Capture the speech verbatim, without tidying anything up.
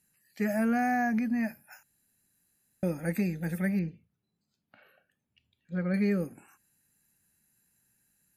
Jalan gini ya. Oh, lagi, masuk lagi. Masuk lagi yuk.